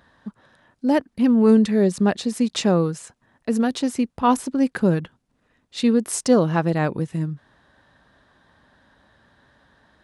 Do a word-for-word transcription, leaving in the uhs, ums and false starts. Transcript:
Let him wound her as much as he chose, as much as he possibly could. She would still have it out with him.